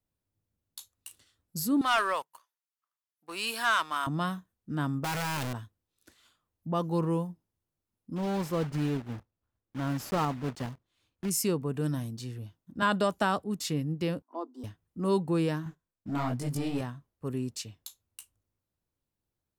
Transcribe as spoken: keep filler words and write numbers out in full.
Zuma Rock bụ ihe ama ama na mbara ala gbagoro n'ụzọ dị egwu na nso Abuja, isi obodo Naịjirịa, na-adọta uche ndị ọbịa n'ogo ya na ọdịdị ya pụrụ iche.